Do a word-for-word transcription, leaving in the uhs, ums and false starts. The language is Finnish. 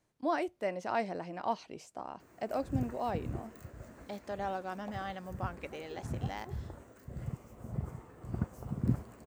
Mua itteeni se aihe lähinnä ahdistaa. Että onko mä niinku ainoa? Ei todellakaan. Mä menen aina mun pankkitilille silleen